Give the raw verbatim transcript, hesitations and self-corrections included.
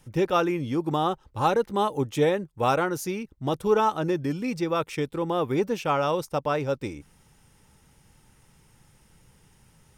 મધ્યકાલીન યુગમાં, ભારતમાં ઉજ્જૈન, વારાણસી, મથુરા અને દિલ્હી જેવા ક્ષેત્રોમાં વેધશાળાઓ સ્થપાઈ હતી.